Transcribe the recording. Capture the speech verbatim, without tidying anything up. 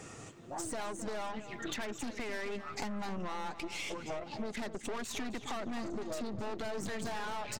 Salesville, Tracy Ferry, and Lone Rock. We've had the forestry department with two bulldozers out.